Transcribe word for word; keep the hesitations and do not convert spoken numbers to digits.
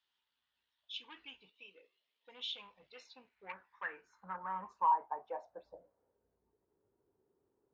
She would be defeated, finishing a distant fourth place in a landslide by Jespersen.